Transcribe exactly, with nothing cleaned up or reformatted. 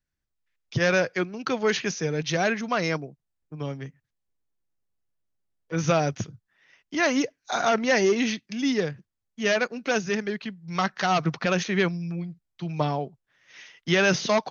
Que era, eu nunca vou esquecer, era Diário de uma Emo, o nome. Exato. E aí, a, a minha ex lia. E era um prazer meio que macabro, porque ela escrevia muito mal. E era só